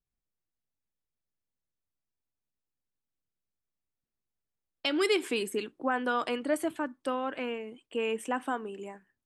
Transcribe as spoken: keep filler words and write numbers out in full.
Es muy difícil cuando entra ese factor eh, que es la familia.